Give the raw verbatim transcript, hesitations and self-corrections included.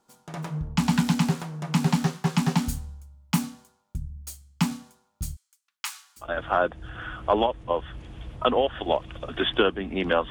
I have had a lot of, an awful lot of disturbing emails